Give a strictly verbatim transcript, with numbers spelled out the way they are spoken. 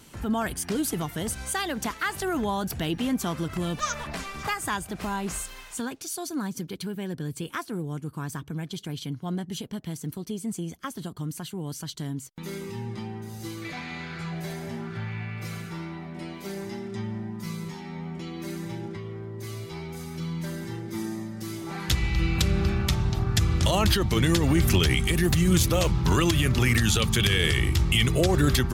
For more exclusive offers, sign up to Asda Rewards Baby and Toddler Club. That's Asda Price. Selected stores online subject to availability. Asda Reward requires app and registration. One membership per person. Full T's and C's. Asda.com slash rewards slash terms. Entrepreneur Weekly interviews the brilliant leaders of today in order to